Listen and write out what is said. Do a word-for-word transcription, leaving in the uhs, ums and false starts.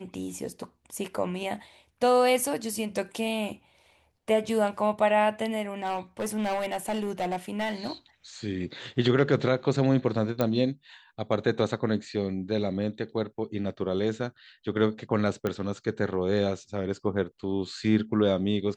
alimenticios, toxicomía, todo eso yo siento que te ayudan como para tener una, pues una buena salud a la final, ¿no? Sí, y yo creo que otra cosa muy importante también, aparte de toda esa conexión de la mente, cuerpo y naturaleza, yo creo que con las personas que te rodeas, saber escoger tu círculo de amigos,